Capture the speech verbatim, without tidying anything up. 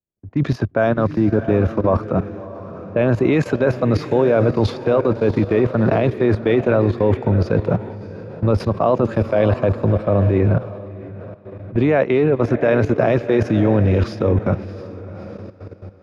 De typische puinhoop die ik had leren verwachten. Tijdens de eerste les van het schooljaar werd ons verteld dat we het idee van een eindfeest beter uit ons hoofd konden zetten, omdat ze nog altijd geen veiligheid konden garanderen. Drie jaar eerder was er tijdens het eindfeest een jongen neergestoken.